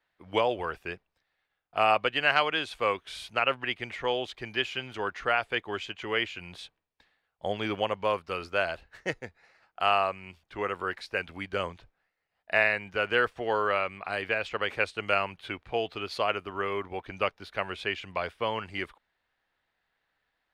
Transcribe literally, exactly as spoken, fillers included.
well worth it. Uh, but you know how it is, folks. Not everybody controls conditions or traffic or situations. Only the one above does that, um, to whatever extent we don't. And uh, therefore, um, I've asked Rabbi Kestenbaum to pull to the side of the road. We'll conduct this conversation by phone. He, of